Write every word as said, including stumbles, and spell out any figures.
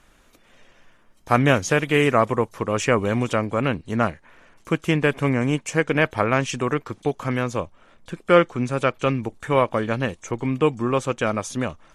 반면 세르게이 라브로프 러시아 외무장관은 이날 푸틴 대통령이 최근에 반란 시도를 극복하면서 특별 군사작전 목표와 관련해 조금도 물러서지 않았으며